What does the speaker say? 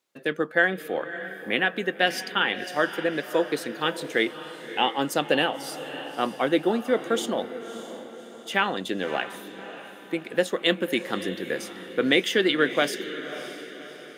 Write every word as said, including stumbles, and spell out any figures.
that they're preparing for. It may not be the best time. It's hard for them to focus and concentrate uh, on something else. Um, are they going through a personal challenge in their life? I think that's where empathy comes into this. But make sure that you request